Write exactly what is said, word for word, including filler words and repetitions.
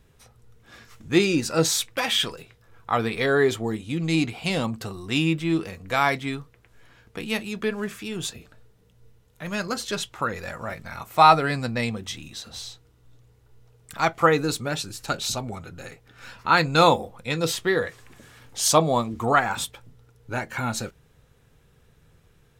These especially are the areas where you need Him to lead you and guide you, but yet you've been refusing. Amen. Let's just pray that right now. Father, in the name of Jesus, I pray this message touched someone today. I know in the Spirit someone grasped that concept.